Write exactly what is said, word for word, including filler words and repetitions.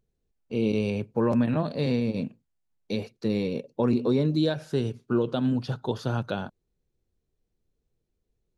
Eh, por lo menos eh, este, hoy, hoy en día se explotan muchas cosas acá